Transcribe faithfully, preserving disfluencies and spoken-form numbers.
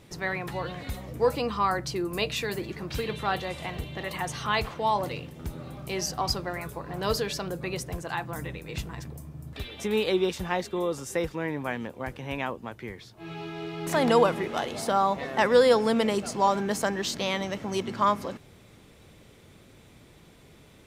It's very important working hard to make sure that you complete a project and that it has high quality is also very important. And those are some of the biggest things that I've learned at Aviation High School. To me, Aviation High School is a safe learning environment where I can hang out with my peers. I know everybody, so that really eliminates a lot of the misunderstanding that can lead to conflict.